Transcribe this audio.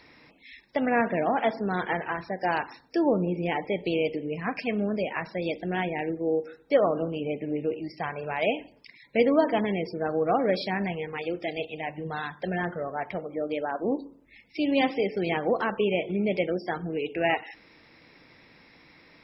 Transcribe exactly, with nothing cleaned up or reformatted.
သမ္မတကတော့ Asma al-Assad ကသူ့ကိုနေစရာအသစ်ပေးတဲ့သူတွေဟာခင်မွန်းတဲ့ Assad ရဲ့သမ္မတရာထူးကိုပြုတ်အောင်လုပ်နေတဲ့သူတွေလို့ယူဆနေပါတယ်။ဘယ်သူကကမ်းလှမ်းတယ်ဆိုတာကိုတော့ရုရှားနိုင်ငံမှာရုပ်သံနဲ့အင်တာဗျူးမှာသမ္မတကတော့ကထုတ်မပြောခဲ့ပါဘူး။ဆီးရီးယားစစ်အစိုးရကိုအားပေးတဲ့မြင့်မြတ်တဲ့လှုပ်ဆောင်မှုတွေအတွက်